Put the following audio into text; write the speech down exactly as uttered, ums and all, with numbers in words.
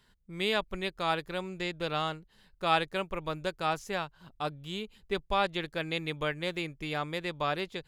में अपने कार्यक्रम दे दुरान कार्यक्रम प्रबंधक आसेआ अग्गी ते भाजड़ा कन्नै निब्बड़ने दे इंतजामें दे बारे च